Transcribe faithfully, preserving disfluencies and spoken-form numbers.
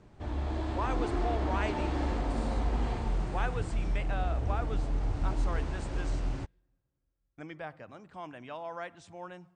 Why was Paul writing this? Why was he, uh, why was, I'm sorry, this, this, let me back up. Let me calm down. Y'all all right this morning?